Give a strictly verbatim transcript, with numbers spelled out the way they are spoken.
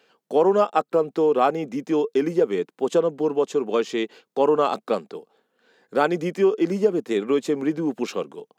Corona আক্রান্ত রানী দ্বিতীয় Elizabeth পঁচানব্বই বছর বয়সে করোনা আক্রান্ত। রানী দ্বিতীয় এলিজাবেথের রয়েছে মৃদু উপসর্গ।